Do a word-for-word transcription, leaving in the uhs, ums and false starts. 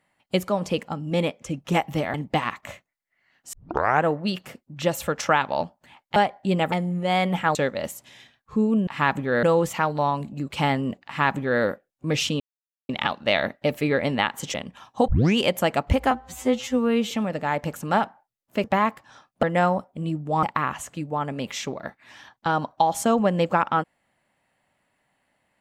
It's going to take a minute to get there and back. So we're at a week just for travel. But you never, and then how service. Who have your knows how long you can have your machine out there if you're in that situation. Hopefully it's like a pickup situation where the guy picks them up, pick back, or no, and you want to ask, you want to make sure. Um, also, when they've got on